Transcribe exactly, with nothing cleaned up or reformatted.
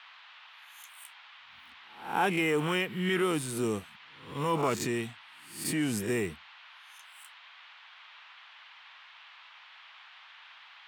A ga-enwe mmiri ozuzo n'ụbọchị Tuzdee.